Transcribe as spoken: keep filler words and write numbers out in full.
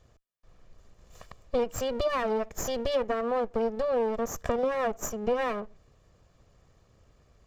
И тебя, я к тебе домой приду и раскаляю тебя.